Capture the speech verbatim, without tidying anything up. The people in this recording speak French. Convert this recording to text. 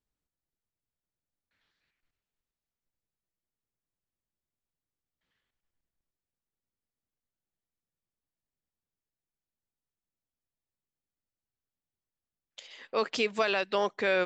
Ok, voilà. Donc, euh,